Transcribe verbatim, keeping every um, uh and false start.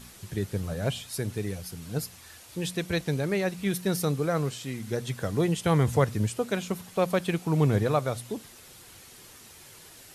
prieteni la Iași, Senteria se numesc. Sunt niște prieteni de-a mei, adică Iustin Sânduleanu și gagica lui, niște oameni foarte mișto care și-au făcut o afacere cu lumânări. El avea stup